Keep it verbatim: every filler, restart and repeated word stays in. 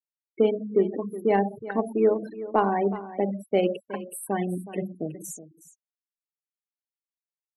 Deintyddiaeth Cofiwch Bae Benthyg Atsain Griffiths.